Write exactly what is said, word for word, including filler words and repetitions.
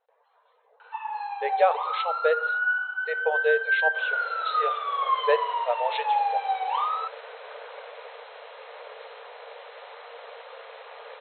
Les gardes champêtres dépendaient de champions pour dire « bête à manger du foin ».